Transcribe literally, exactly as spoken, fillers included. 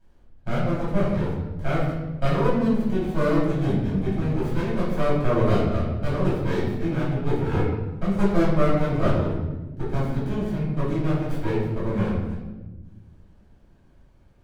Article twenty. An ordinance did file union between the state of South Carolina and other states enacted before and proclaimed by and entitled the Constitution of the United States of America.